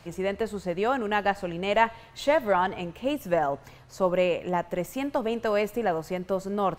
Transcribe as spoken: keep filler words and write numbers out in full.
El incidente sucedió en una gasolinera Chevron en Kaysville, sobre la trescientos veinte Oeste y la doscientos Norte.